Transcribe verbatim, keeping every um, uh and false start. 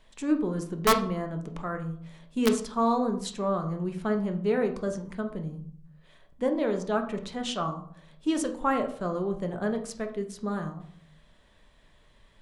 Struble is the big man of the party. He is tall and strong, and we find him very pleasant company. Then there is Doctor Teschall. He is a quiet fellow with an unexpected smile.